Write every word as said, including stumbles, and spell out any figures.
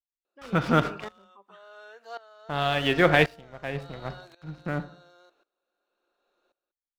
那你唱的应该很好吧？啊、也就还行吧，还行吧。